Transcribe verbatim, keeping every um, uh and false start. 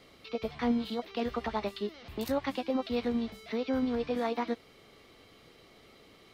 して鉄管に火をつけることができ、水をかけても消えずに、水上に浮いてる間ずっ